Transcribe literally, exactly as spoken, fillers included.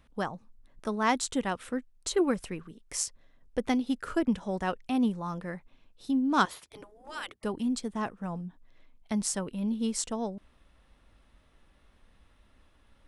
Well, the lad stood out for two or three weeks, but then he couldn't hold out any longer. He must and would go into that room, and so in he stole.